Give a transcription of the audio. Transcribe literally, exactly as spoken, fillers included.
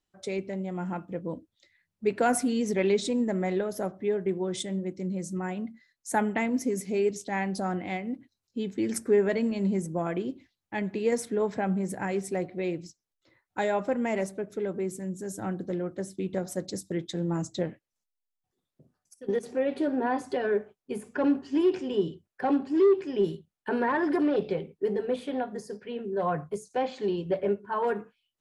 Chaitanya Mahaprabhu. Because he is relishing the mellows of pure devotion within his mind, sometimes his hair stands on end, he feels quivering in his body, and tears flow from his eyes like waves. I offer my respectful obeisances onto the lotus feet of such a spiritual master. So the spiritual master is completely, completely amalgamated with the mission of the Supreme Lord, especially the empowered